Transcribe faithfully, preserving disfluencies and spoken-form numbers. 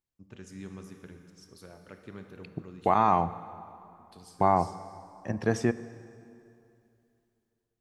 en tres idiomas diferentes. O sea, prácticamente era un prodigio. Wow, Entonces, wow. En tres,